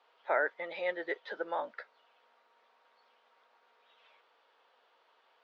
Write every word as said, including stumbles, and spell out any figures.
part and handed it to the monk.